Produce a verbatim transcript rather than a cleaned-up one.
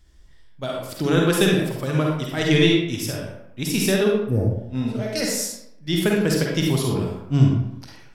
But to another person, for example, if I hear it, it's uh, racist, yeah. mm. So I guess different perspective also lah. Mm.